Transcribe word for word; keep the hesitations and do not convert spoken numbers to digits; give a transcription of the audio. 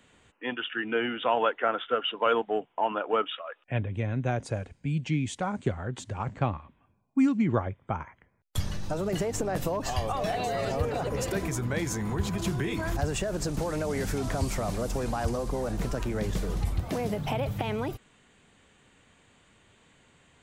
industry news, all that kind of stuff's available on that website. And again, that's at b g stockyards dot com. We'll be right back. How's everything taste tonight, folks? Oh, oh, the steak is amazing. Where'd you get your beef? As a chef, it's important to know where your food comes from. That's why we buy local and Kentucky-raised food. We're the Pettit family.